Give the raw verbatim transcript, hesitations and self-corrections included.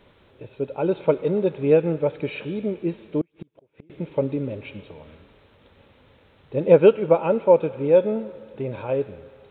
Es wird alles vollendet werden, was geschrieben ist durch die Propheten von dem Menschensohn. Denn er wird überantwortet werden den Heiden,